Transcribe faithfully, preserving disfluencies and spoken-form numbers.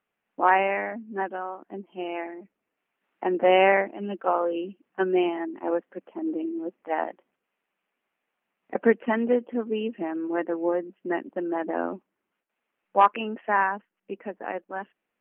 wire, metal, and hair, and there in the gully, a man I was pretending was dead. I pretended to leave him where the woods met the meadow, walking fast because I'd left